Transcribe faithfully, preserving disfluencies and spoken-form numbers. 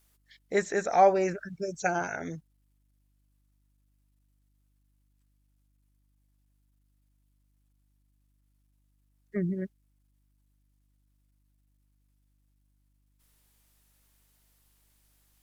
It's it's always a good time. Hmm.